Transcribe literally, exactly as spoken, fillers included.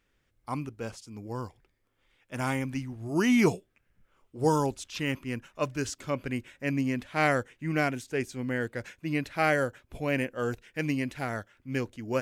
I'm the best in the world. And I am the real world's champion of this company and the entire United States of America, the entire planet Earth, and the entire Milky Way.